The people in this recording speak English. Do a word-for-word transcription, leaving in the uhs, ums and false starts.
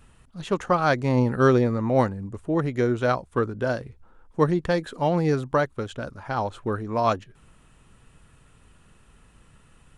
I shall try again early in the morning, before he goes out for the day, for he takes only his breakfast at the house where he lodges.